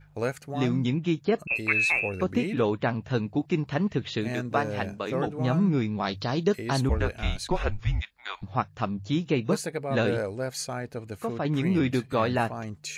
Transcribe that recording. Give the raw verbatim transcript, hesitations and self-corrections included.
Liệu những ghi chép có tiết lộ rằng thần của Kinh Thánh thực sự được ban hành bởi một nhóm người ngoài trái đất Anunnaki có hành vi nghịch ngợm hoặc thậm chí gây bất lợi? Có phải những người được gọi là